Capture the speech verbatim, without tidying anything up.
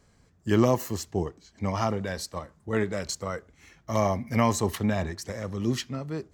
Your love for sports, you know, how did that start? Where did that start? Um, and also Fanatics, the evolution of it.